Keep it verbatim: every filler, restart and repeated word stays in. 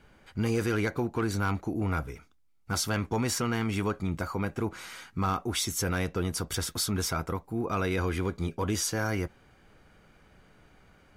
Nejevil jakoukoliv známku únavy. Na svém pomyslném životním tachometru má už sice najeto něco přes osmdesát roků, ale jeho životní odysea je